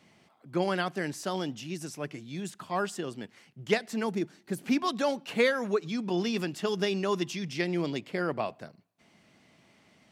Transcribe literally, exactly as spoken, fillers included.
going out there and selling Jesus like a used car salesman. Get to know people, because people don't care what you believe until they know that you genuinely care about them.